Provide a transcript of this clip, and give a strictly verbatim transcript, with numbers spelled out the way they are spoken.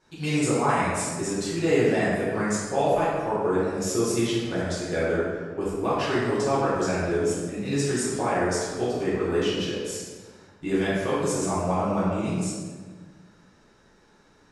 E-Meetings Alliance is a two-day event that brings qualified corporate and association planners together with luxury hotel representatives and industry suppliers to cultivate relationships. The event focuses on one-on-one meetings,